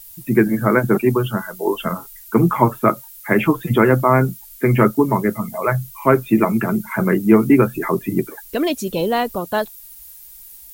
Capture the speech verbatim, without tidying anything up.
節嘅政策咧，就基本上係冇上去。咁確實係促使咗一班正在觀望嘅朋友咧，開始諗緊係咪要呢個時候置業嘅。咁你自己咧覺得